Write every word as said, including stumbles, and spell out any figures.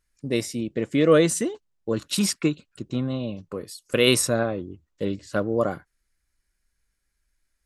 de si prefiero ese o el cheesecake que tiene pues fresa y el sabor a,